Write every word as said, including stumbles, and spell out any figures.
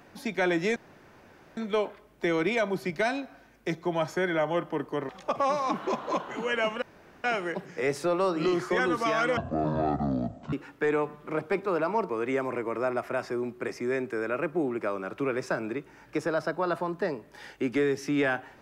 música leyendo teoría musical es como hacer el amor por correo. Oh, ¡qué buena frase! Eso lo dijo Luciano, Luciano Pavarotti. Pero respecto del amor, podríamos recordar la frase de un presidente de la República, don Arturo Alessandri, que se la sacó a La Fontaine y que decía: